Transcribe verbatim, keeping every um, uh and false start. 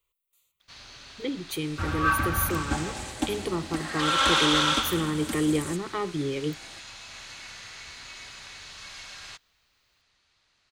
Nel dicembre dello stesso anno entrò a far parte della nazionale italiana avieri.